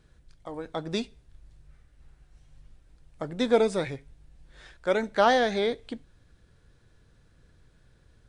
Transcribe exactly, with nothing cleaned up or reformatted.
अगदी अगदी गरज आहे. कारण काय आहे की